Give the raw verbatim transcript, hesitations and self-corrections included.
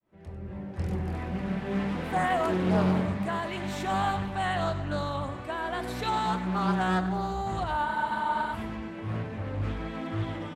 ועוד לא קל לנשום, ועוד לא קל לחשוב כמו לרוח.